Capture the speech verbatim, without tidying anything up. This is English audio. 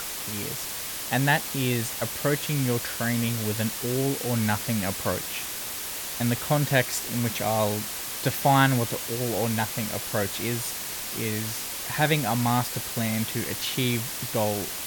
is, and that is approaching your training with an all or nothing approach. And the context in which I'll define what the all or nothing approach is, is having a master plan to achieve goal